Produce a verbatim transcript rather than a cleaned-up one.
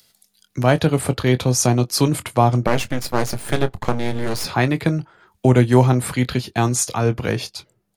Weitere Vertreter seiner Zunft waren beispielsweise Philipp Cornelius Heineken oder Johann Friedrich Ernst Albrecht.